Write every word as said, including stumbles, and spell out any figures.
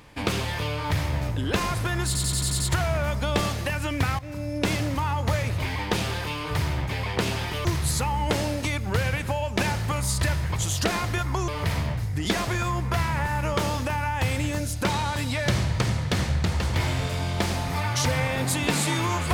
Life's been a struggle, there's a mountain in my way. Boots on, get ready for that first step. So strap your boot, the uphill battle that I ain't even started yet. Chances you